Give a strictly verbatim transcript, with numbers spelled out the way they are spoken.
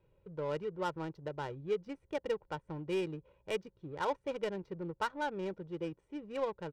O Dório, do Avante da Bahia, disse que a preocupação dele é de que, ao ser garantido no parlamento o direito civil ao casamento,